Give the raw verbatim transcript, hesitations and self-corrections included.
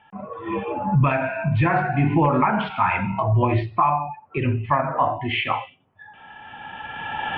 But just before lunchtime, a boy stopped in front of the shop.